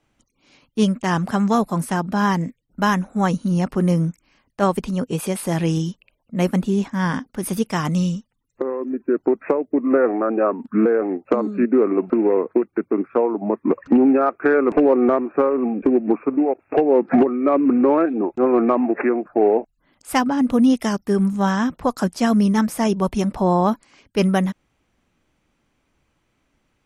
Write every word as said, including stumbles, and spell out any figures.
อิงตามคำเว้าของชาวบ้านบ้านห้วยเหียผู้หนึ่งต่อวิทยุเอเชียเสรีในวันที่ห้าพฤศจิกายนนี้เออมีแต่ปุดเช้าปุดแรงนะยามแรง สามสี่ เดือนแล้วดูว่าปุดแต่ตึงเช้าแล้วหมดละยุ่งยากแค่แล้วเพราะว่าน้ำซะถือว่าบ่สะดวกเพราะว่าบนน้ำมันน้อยเนาะแล้วน้ำบ่เพียงพอชาวบ้านผู้นี้กล่าวเติมว่าพวกเขาเจ้ามีน้ำใช้บ่เพียงพอเป็นปัญหา